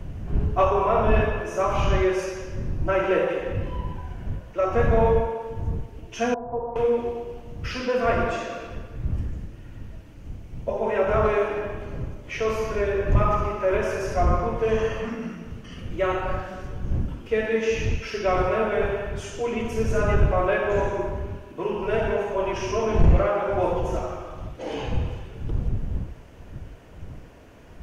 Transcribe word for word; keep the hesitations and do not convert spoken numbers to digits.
A bo mamy zawsze jest najlepiej. Dlatego często tu przybywajcie. Opowiadały siostry matki Teresy z Kalkuty, jak kiedyś przygarnęły z ulicy zaniedbanego, brudnego, w poniszczonym ubraniu chłopca.